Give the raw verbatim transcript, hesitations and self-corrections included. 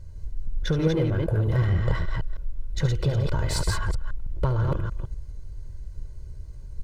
Se oli enemmän kuin ääntä. Se oli keltaista, palanut.